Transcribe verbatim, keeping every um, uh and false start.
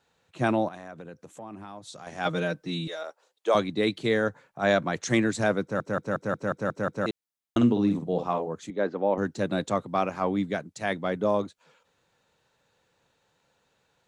kennel. I have it at the fun house. I have it at the uh, doggy daycare. I have my trainers have it there, there, there, there, there, there, there, there. It's unbelievable how it works. You guys have all heard Ted and I talk about it, how we've gotten tagged by dogs.